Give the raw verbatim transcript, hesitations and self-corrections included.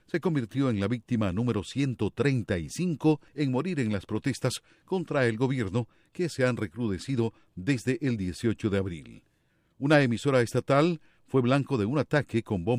se convirtió en la víctima número ciento treinta y cinco en morir en las protestas contra el gobierno que se han recrudecido desde el dieciocho de abril. Una emisora estatal fue blanco de un ataque con bombas